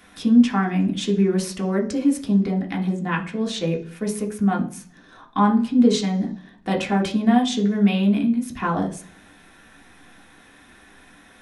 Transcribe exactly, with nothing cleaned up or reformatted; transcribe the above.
King Charming should be restored to his kingdom and his natural shape for six months, on condition that Troutina should remain in his palace